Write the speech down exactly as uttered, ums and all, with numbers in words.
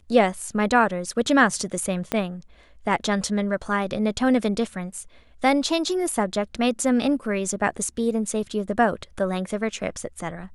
"Yes, my daughters, which amounts to the same thing," that gentleman replied in a tone of indifference, then changing the subject made some inquiries about the speed and safety of the boat, the length of her trips, et cetera.